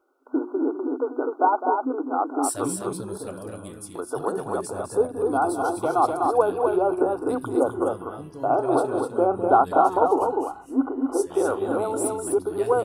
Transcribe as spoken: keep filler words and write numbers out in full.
Saludos a nuestra amable audiencia.